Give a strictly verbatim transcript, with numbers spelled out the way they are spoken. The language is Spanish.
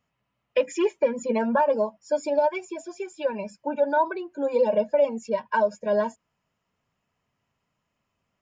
Existen, sin embargo, sociedades y asociaciones cuyo nombre incluye la referencia a Australasia.